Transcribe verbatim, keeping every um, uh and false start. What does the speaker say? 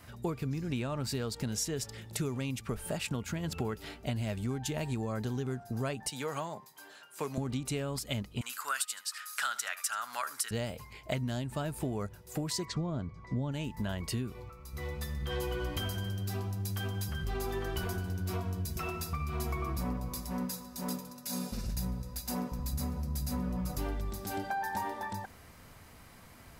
or Community Auto Sales can assist to arrange professional transport and have your Jaguar delivered right to your home. For more details and any questions, contact Tom Martin today at nine five four, four six one, one eight nine two.